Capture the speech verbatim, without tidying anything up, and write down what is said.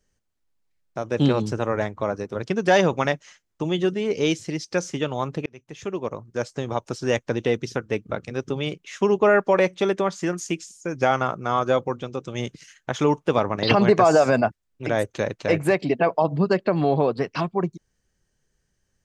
তাদেরকে হুম হুম। হচ্ছে ধরো র্যাঙ্ক করা যেতে পারে। কিন্তু যাই হোক মানে তুমি যদি এই সিরিজটা সিজন ওয়ান থেকে দেখতে শুরু করো, জাস্ট তুমি ভাবতেছো যে একটা দুইটা এপিসোড দেখবা, কিন্তু তুমি শুরু করার পরে অ্যাকচুয়ালি তোমার সিজন সিক্স যা না না যাওয়া পর্যন্ত তুমি আসলে উঠতে পারবে না, এরকম শান্তি একটা। পাওয়া যাবে না। Right right right. এক্স্যাক্টলি, এটা অদ্ভুত একটা মোহ যে তারপরে কি।